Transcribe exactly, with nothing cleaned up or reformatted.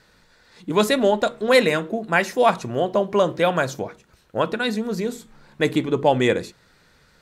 E você monta um elenco mais forte, monta um plantel mais forte. Ontem nós vimos isso na equipe do Palmeiras.